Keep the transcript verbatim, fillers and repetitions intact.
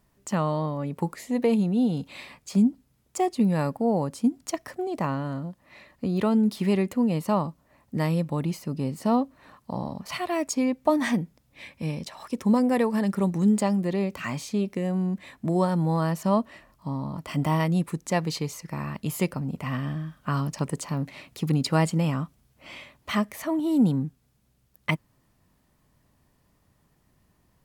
저 이 복습의 힘이 진짜 중요하고 진짜 큽니다. 이런 기회를 통해서 나의 머릿속에서 어, 사라질 뻔한 예, 저기 도망가려고 하는 그런 문장들을 다시금 모아 모아서 어, 단단히 붙잡으실 수가 있을 겁니다. 아, 저도 참 기분이 좋아지네요. 박성희님.